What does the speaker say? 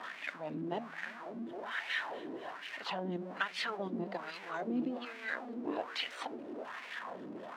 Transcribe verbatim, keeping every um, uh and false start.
remember a time not so long ago, or maybe you were about to